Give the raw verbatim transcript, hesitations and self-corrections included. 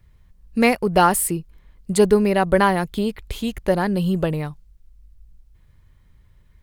ਮੈਂ ਉਦਾਸ ਸੀ ਜਦੋਂ ਮੇਰਾ ਬਣਾਇਆ ਕੇਕ ਠੀਕ ਤਰ੍ਹਾਂ ਨਹੀਂ ਬਣਿਆ।